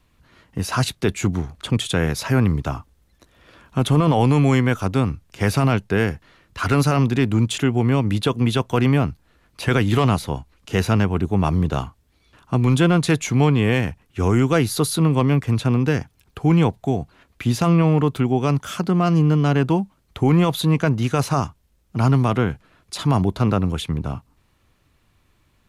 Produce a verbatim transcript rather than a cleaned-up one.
사십 대 주부 청취자의 사연입니다. 저는 어느 모임에 가든 계산할 때 다른 사람들이 눈치를 보며 미적미적거리면 제가 일어나서 계산해버리고 맙니다. 문제는 제 주머니에 여유가 있어 쓰는 거면 괜찮은데 돈이 없고 비상용으로 들고 간 카드만 있는 날에도 돈이 없으니까 네가 사 라는 말을 차마 못한다는 것입니다.